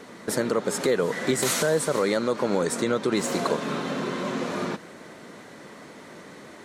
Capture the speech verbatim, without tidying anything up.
Centro pesquero y se está desarrollando como destino turístico.